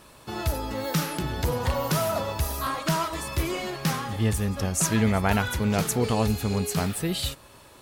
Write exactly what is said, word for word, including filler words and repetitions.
Wir sind das Wildunger Weihnachtswunder zwanzig fünfundzwanzig